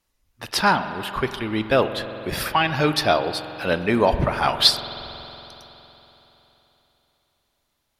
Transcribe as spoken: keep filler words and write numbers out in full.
The town was quickly rebuilt, with fine hotels and a new opera house.